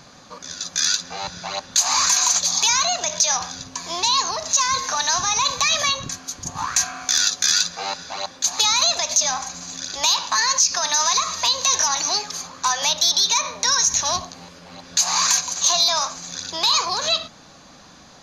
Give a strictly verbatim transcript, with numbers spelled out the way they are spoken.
प्यारे बच्चों, मैं हूँ चार कोनों वाला डायमंड। प्यारे बच्चों, मैं पांच कोनों वाला पेंटागन हूँ और मैं दीदी का दोस्त हूँ। हेलो, मैं हूँ